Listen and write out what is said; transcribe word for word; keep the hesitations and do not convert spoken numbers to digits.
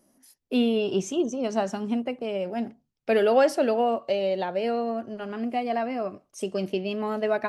Y y sí, sí, o sea, son gente que, bueno, pero luego eso, luego, eh, la veo normalmente a ella la veo, si coincidimos de vaca